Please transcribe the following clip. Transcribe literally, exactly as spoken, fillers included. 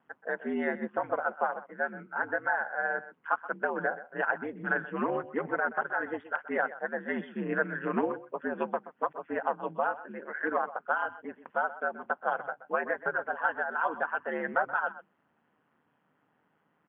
في ديسمبر ألف وتسعمائة وأربعة وأربعين عندما تحقق الدولة العديد من الجنود يمكن أن ترجع لجيش الاحتياط. هذا الجيش فيه من الجنود وفي ضباط الصف وفي الضباط اللي أحيلوا على التقاعد في صفات متقاربة، وإذا سدت الحاجة العودة حتى ما بعد